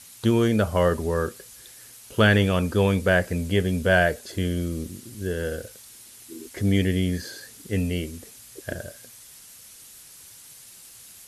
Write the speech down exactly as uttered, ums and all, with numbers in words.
doing the hard work, planning on going back and giving back to the communities in need. Uh,